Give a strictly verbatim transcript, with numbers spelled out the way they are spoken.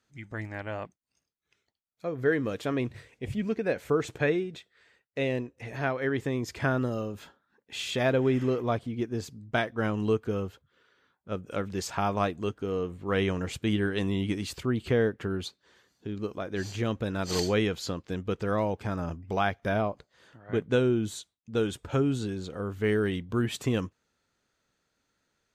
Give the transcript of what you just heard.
you bring that up. Oh, very much. I mean, if you look at that first page and how everything's kind of shadowy, look like you get this background look of, of, of this highlight look of Rey on her speeder. And then you get these three characters who look like they're jumping out of the way of something, but they're all kind of blacked out. Right. But those, those poses are very Bruce Timm.